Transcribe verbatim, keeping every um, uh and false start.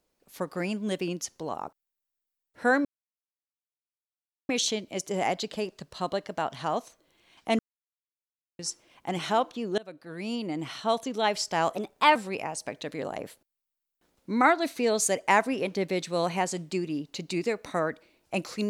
for Green Living's blog. Her mission is to educate the public about health and and help you live a green and healthy lifestyle in every aspect of your life. Marla feels that every individual has a duty to do their part in cleaning